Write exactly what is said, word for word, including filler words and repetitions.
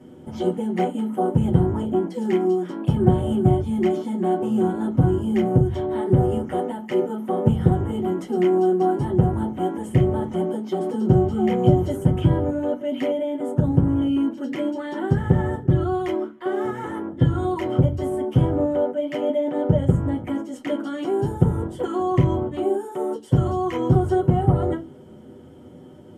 You've been waiting for it, I'm waiting too. In my imagination, I'll be all up on you. I know you got that fever for me, one hundred two. And boy, I know I feel the same out there, but just through the roof. If it's a camera up in here, then it's only you put in what I do, I do. If it's a camera up in here, then I best not catch just click on YouTube, YouTube. Cause if you're on the